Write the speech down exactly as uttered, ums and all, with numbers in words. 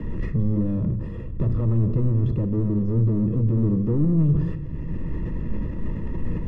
Puis euh, quatre-vingt-quinze jusqu'à deux mille dix deux mille douze.